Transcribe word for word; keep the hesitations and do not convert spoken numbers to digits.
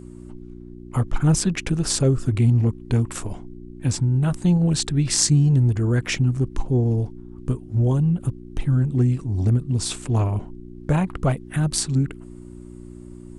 Our passage to the south again looked doubtful, as nothing was to be seen in the direction of the pole but one apparently limitless flow, backed by absolute